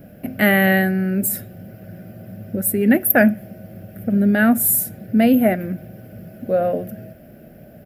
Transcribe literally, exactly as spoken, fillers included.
and we'll see you next time from the Mouse Mayhem world.